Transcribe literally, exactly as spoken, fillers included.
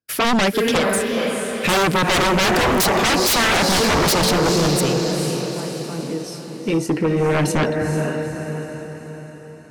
Free Market Kids. Hi everybody, welcome to part two of my conversation with Lindsay. Is a superior asset.